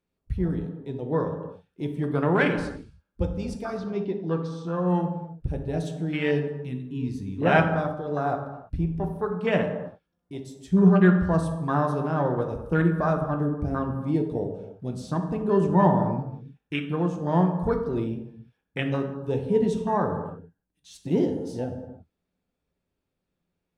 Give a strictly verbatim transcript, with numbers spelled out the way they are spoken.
period, in the world, if you're going to race. But these guys make it look so pedestrian and easy, yeah. lap after lap. People forget it's two hundred plus miles an hour with a thirty-five hundred pound vehicle. When something goes wrong, it goes wrong quickly, and the, the hit is hard. It just is. Yeah.